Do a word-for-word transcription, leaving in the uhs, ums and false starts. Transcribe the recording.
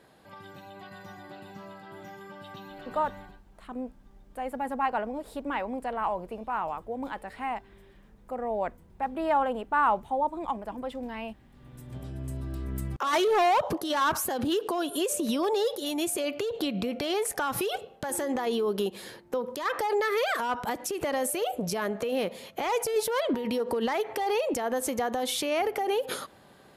ก็ทำใจสบายๆก่อนแล้วมึงก็คิดใหม่ว่ามึงจะลาออกจริงเปล่าอ่ะกูว่ามึงอาจจะแค่โกรธแป๊บเดียวอะไรอย่างงี้เปล่าเพราะว่าเพิ่งออกมาจากห้องประชุมไงI hope कि आप सभी को इस यूनिक इनिशिएटिव की डिटेल्स काफ़ी पसंद आई होगी। तो क्या करना है आप अच्छी तरह से जानते हैं। एज यूजुअल वीडियो को लाइक करें, ज़्यादा से ज़्यादा शेयर करें